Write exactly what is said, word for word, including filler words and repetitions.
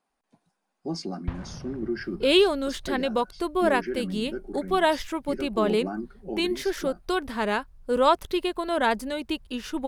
এই অনুষ্ঠানে বক্তব্য রাখতে গিয়ে উপরাষ্ট্রপতি বলেন, তিনশো সত্তর ধারা রথটিকে কোনো রাজনৈতিক ইস্যু